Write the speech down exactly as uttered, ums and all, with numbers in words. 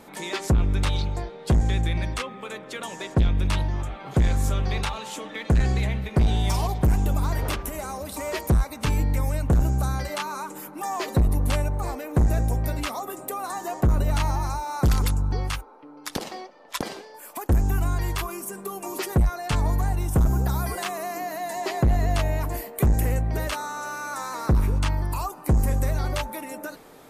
चिट्टे दिन चोबर चढ़ाउंदे चांदनी फिर साडे नाल छोटे ट्रेंड हैंड नी आओ घट बाहर किथे आओ शेर साग जी क्यों अंदर ताड़िया मोर दे तू फिर भावें मुंडे ठोकदी हो विचों आ पाड़िया हो छड्डना नी कोई सिद्धू मूसे वाले हो मेरी सब टावड़े किथे तेरा आओ किथे तेरा नौकरी